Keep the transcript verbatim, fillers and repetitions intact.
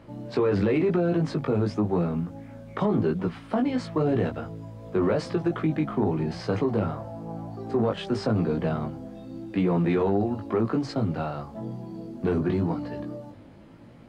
So as Ladybird and Suppose the Worm pondered the funniest word ever, the rest of the creepy crawlies settled down to watch the sun go down beyond the old broken sundial nobody wanted.